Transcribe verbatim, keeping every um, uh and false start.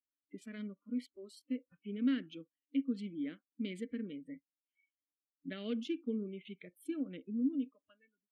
che saranno corrisposte a fine maggio e così via, mese per mese. Da oggi, con l'unificazione in un unico pannello